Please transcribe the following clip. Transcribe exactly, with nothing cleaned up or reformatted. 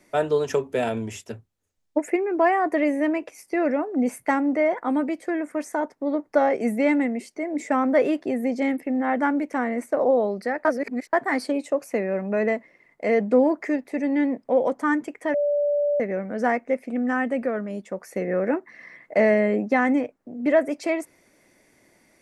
Ben de onu çok beğenmiştim. O filmi bayağıdır izlemek istiyorum listemde ama bir türlü fırsat bulup da izleyememiştim. Şu anda ilk izleyeceğim filmlerden bir tanesi o olacak. Az önce zaten şeyi çok seviyorum böyle e, Doğu kültürünün o otantik seviyorum. Özellikle filmlerde görmeyi çok seviyorum. Ee, yani biraz içerisinde